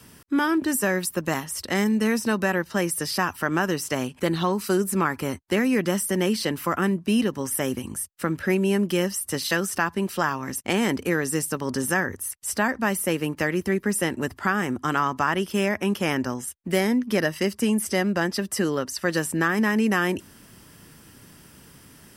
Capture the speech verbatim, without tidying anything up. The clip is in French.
Mom deserves the best, and there's no better place to shop for Mother's Day than Whole Foods Market. They're your destination for unbeatable savings, from premium gifts to show-stopping flowers and irresistible desserts. Start by saving thirty-three percent with Prime on all body care and candles. Then get a fifteen stem bunch of tulips for just nine ninety-nine.